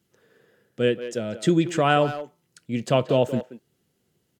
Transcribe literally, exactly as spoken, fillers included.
But uh, two-week trial, you can talk dolphin.